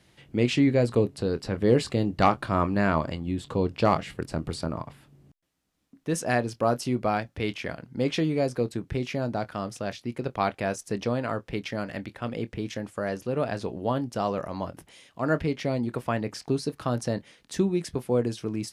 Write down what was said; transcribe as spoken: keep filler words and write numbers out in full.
Make sure you guys go to tavere skin dot com now and use code Josh for ten percent off. This ad is brought to you by Patreon. Make sure you guys go to patreon dot com slash leak of the podcast to join our Patreon and become a patron for as little as one dollar a month. On our Patreon, you can find exclusive content two weeks before it is released